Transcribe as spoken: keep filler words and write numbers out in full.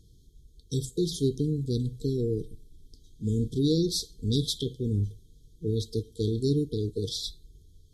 F P Sweeping Vancouver, Montreal's next opponent was the Calgary Tigers.